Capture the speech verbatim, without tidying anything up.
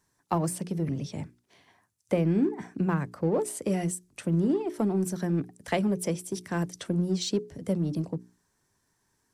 Außergewöhnliche. Denn Markus, er ist Trainee von unserem dreihundertsechzig Grad Traineeship der Mediengruppe